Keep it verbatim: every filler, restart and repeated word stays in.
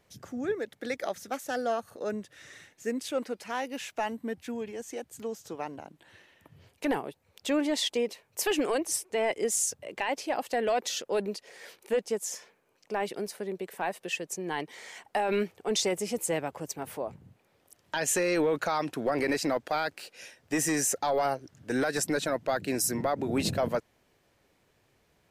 cool mit Blick aufs Wasserloch und sind schon total gespannt, mit Julius jetzt loszuwandern. Genau. Julius steht zwischen uns. Der ist Guide hier auf der Lodge und wird jetzt gleich uns vor dem Big Five beschützen. Nein. Ähm, und stellt sich jetzt selber kurz mal vor. I say welcome to Hwange National Park. This is our the largest national park in Zimbabwe, which covers